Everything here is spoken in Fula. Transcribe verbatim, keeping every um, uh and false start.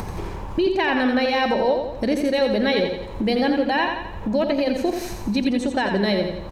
ɓitanam nayaɓo o resi rewɓe nayo ɓe ganduɗa goto hen foof jibini sukaɓe nayo